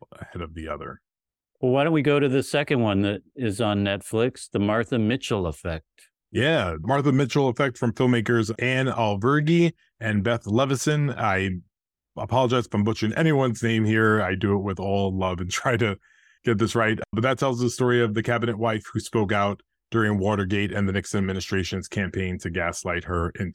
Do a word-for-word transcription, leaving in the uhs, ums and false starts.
ahead of the other. Well, why don't we go to the second one that is on Netflix, The Martha Mitchell Effect? Yeah, Martha Mitchell Effect from filmmakers Anne Alvergi and Beth Levison. I apologize if I'm butchering anyone's name here. I do it with all love and try to get this right. But that tells the story of the cabinet wife who spoke out during Watergate and the Nixon administration's campaign to gaslight her